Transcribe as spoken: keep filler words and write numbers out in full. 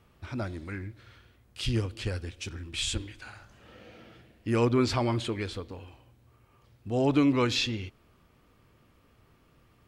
하나님을 기억해야 될 줄을 믿습니다. 이 어두운 상황 속에서도 모든 것이